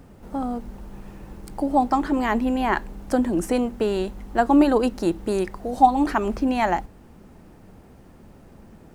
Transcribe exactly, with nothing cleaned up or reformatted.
เออกูคงต้องทำงานที่เนี่ยจนถึงสิ้นปีแล้วก็ไม่รู้อีกกี่ปีกูคงต้องทำที่เนี่ยแหละ